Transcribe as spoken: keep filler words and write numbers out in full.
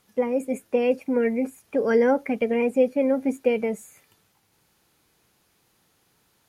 applies stage models to allow categorization of status.